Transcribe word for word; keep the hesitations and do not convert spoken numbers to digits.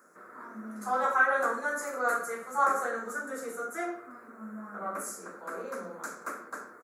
음. 전혀 관련이 없는 친구였지. 부사로서는 무슨 뜻이 있었지? 음. 그렇지. 거의 뭐만.